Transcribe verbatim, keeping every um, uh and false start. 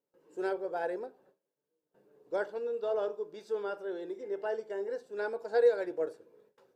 चुनावको बारेमा गठबन्धन दलहरूको बीचमा मात्र होइन कि नेपाली कांग्रेस चुनावमा कसरी अगाडि बढ्छ